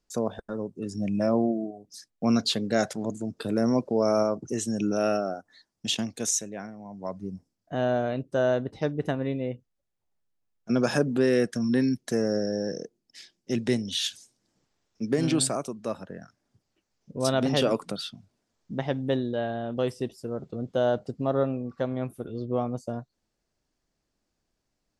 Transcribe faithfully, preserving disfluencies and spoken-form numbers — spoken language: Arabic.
صباح حلو بإذن الله و... وأنا اتشجعت برضه من كلامك، وبإذن الله مش هنكسل يعني مع بعضينا. آه، انت بتحب تمرين ايه؟ أنا بحب تمرينة آه، البنج البنج مم. وساعات الظهر يعني. بس وانا البنج بحب أكتر شوية. بحب البايسبس برضه. انت بتتمرن كم يوم في الاسبوع مثلا؟